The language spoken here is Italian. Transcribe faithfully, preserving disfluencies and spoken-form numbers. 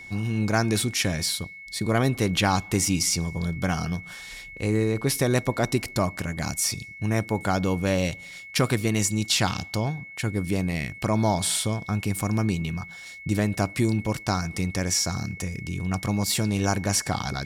un grande successo, sicuramente è già attesissimo come brano. E questa è l'epoca TikTok, ragazzi, un'epoca dove ciò che viene snitchato, ciò che viene promosso anche in forma minima diventa più importante e interessante di una promozione in larga scala.